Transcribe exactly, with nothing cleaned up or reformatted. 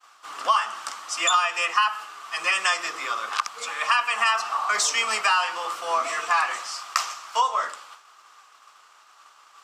One. See how I did half, and then I did the other half. So your half and halves are extremely valuable for your patterns. Footwork.